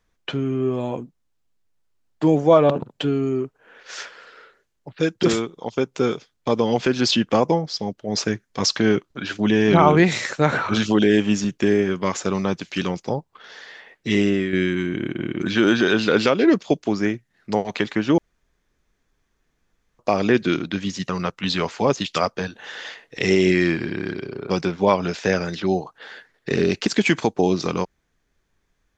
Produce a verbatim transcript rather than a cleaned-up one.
de, euh, donc voilà, de, En fait, de- euh, en fait, euh, pardon, en fait, je suis pardon sans penser parce que je voulais, ah euh, oui, je d'accord. voulais visiter Barcelone depuis longtemps et euh, je- je- j'allais le proposer dans quelques jours. Parler de, de visite, on a plusieurs fois, si je te rappelle, et euh, on va devoir le faire un jour. Et qu'est-ce que tu proposes alors?